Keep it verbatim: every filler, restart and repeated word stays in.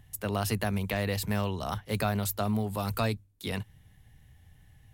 sitä, minkä edes me ollaan, eikä ainoastaan muu, vaan kaikkien